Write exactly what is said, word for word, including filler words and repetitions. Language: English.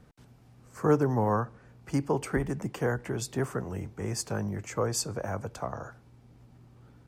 Furthermore, people treated the characters differently based on your choice of avatar.